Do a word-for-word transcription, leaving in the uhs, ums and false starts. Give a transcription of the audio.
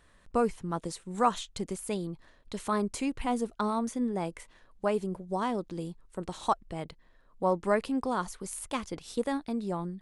Both mothers rushed to the scene to find two pairs of arms and legs waving wildly from the hotbed, while broken glass was scattered hither and yon.